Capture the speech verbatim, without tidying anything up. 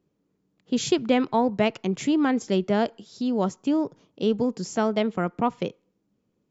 he shipped them all back and three months later he was still able to sell them for a profit